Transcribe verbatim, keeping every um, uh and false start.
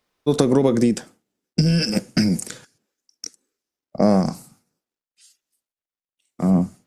تجربة جديدة. اه. اه.